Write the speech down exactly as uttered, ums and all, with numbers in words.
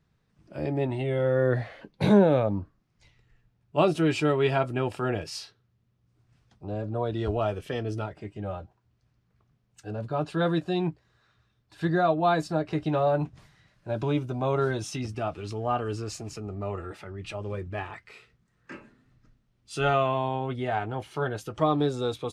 I am in here. Long story short, we have no furnace. And I have no idea why. The fan is not kicking on. And I've gone through everything to figure out why it's not kicking on. And I believe the motor is seized up. There's a lot of resistance in the motor if I reach all the way back. So, yeah, no furnace. The problem is that it's supposed